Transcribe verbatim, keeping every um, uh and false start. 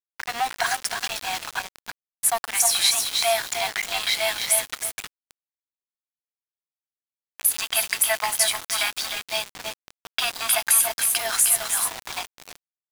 Comment peindre les lèvres sans que le sujet perde la plus légère de sa beauté? Si les quelques aventures de la vie est bête, quels les accents de cœur se rendent?